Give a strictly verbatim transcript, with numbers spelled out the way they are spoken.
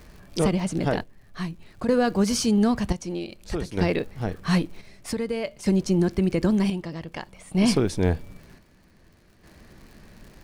され始めた、はいはい、これはご自身の形に叩き替える、そうですね、はいはい、それで初日に乗ってみてどんな変化があるかですね。そうですね。